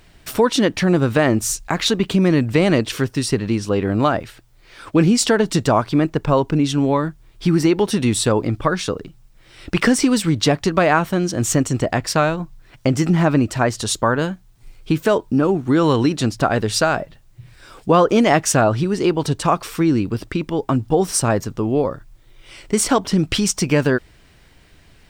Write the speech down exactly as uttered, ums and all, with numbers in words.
Fortunate turn of events actually became an advantage for Thucydides later in life. When he started to document the Peloponnesian War, he was able to do so impartially. Because he was rejected by Athens and sent into exile, and didn't have any ties to Sparta, he felt no real allegiance to either side. While in exile, he was able to talk freely with people on both sides of the war. This helped him piece together